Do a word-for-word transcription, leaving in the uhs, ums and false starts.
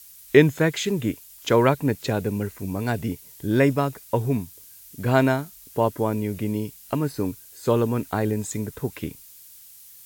ꯏꯟꯐꯦꯛꯁꯟꯒꯤ ꯆꯥꯎꯔꯥꯛꯅ ꯆꯥꯗ ꯃꯔꯐꯨ ꯃꯉꯥꯗꯤ ꯂꯩꯕꯥꯛ ꯑꯍꯨꯝ ꯘꯥꯅꯥ, ꯄꯥꯄꯨꯋꯥ ꯅ꯭ꯌꯨ ꯒꯤꯅꯤ ꯑꯃꯁꯨꯡ ꯁꯣꯂꯣꯃꯣꯟ ꯑꯥꯏꯂꯦꯟꯗꯁꯤꯡꯗ ꯊꯣꯛꯈꯤ꯫